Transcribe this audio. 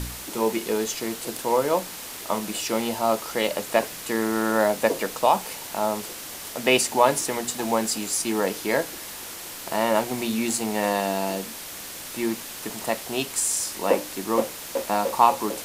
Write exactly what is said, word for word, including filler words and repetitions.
Adobe Illustrator tutorial. I'm going to be showing you how to create a vector a vector clock, um, a basic one similar to the ones you see right here. And I'm going to be using a few different techniques like the rot uh, copper